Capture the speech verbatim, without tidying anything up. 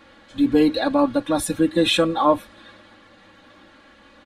Debate about the classification of